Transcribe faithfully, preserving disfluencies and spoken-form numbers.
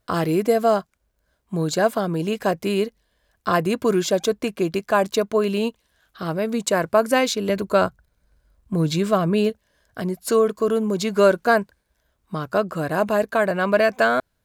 आरे देवा! म्हज्या फामिलीखातीर "आदिपुरुषा"च्यो तिकेटी काडचे पयलीं हांवें विचारपाक जाय आशिल्लें तुका. म्हजी फामील आनी चड करून म्हजी घरकान्न म्हाका घराभायर काडना मरे आतां?